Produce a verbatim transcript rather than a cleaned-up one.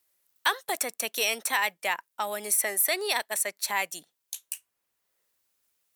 An fatattaki ‘yan ta'adda a wani sansani a ƙasar Chadi.